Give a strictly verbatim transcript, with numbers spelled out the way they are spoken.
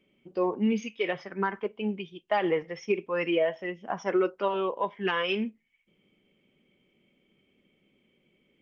ni siquiera hacer marketing digital, es decir, podrías es, hacerlo todo offline.